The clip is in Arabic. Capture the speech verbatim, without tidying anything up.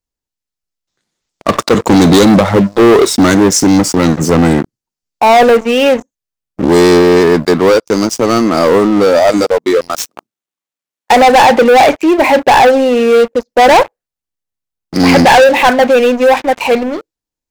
اكتر كوميديان بحبه اسماعيل ياسين مثلا زمان. اه لذيذ. ودلوقتي مثلا اقول علي ربيع مثلا. انا بقى دلوقتي بحب قوي كزبره، بحب امم قوي محمد هنيدي واحمد حلمي.